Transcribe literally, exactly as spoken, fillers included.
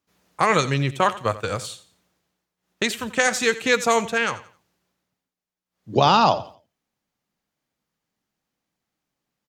I don't know. I mean, you've talked about this. He's from Cassio Kid's hometown. Wow.